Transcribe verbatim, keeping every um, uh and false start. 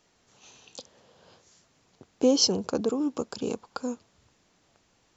песенка дружба крепкая